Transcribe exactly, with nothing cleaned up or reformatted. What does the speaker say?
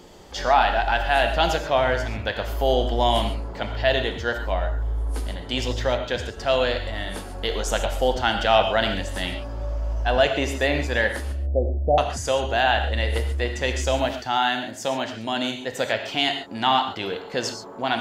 Tried. I've had tons of cars and like a full-blown competitive drift car and a diesel truck just to tow it, and it was like a full-time job running this thing. I like these things that are suck so bad, and it, it, it takes so much time and so much money. It's like I can't not do it, because when I'm